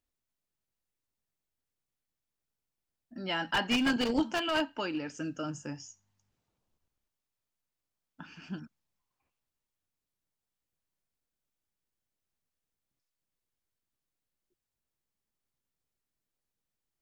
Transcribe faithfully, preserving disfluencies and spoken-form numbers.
Ya, ¿a ti no te gustan los spoilers entonces?